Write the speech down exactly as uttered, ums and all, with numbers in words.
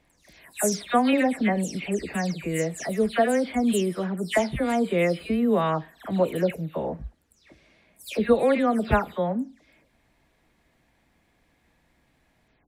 I would strongly recommend that you take the time to do this, as your fellow attendees will have a better idea of who you are and what you're looking for. If you're already on the platform,